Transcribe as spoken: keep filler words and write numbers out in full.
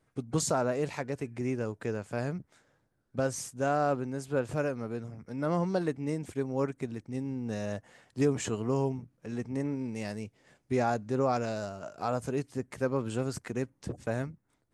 بتبص على ايه الحاجات الجديدة وكده، فاهم؟ بس ده بالنسبة للفرق ما بينهم. انما هما الاتنين فريم ورك، الاتنين آه، ليهم شغلهم الاتنين يعني، بيعدلوا على على طريقة الكتابة بالجافا سكريبت، فاهم؟